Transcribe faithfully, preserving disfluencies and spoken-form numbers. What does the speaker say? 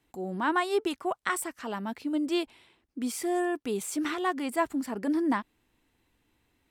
गमामायै बेखौ आसा खालामाखैमोन दि बिसोर बेसिमहालागै जाफुंसारगोन होन्ना।